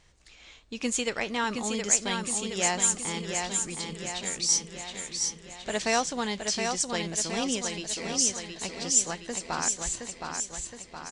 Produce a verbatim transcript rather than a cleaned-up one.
You can see that right now I'm only displaying C D S and region features. But if I also wanted to display miscellaneous features, I could just select this box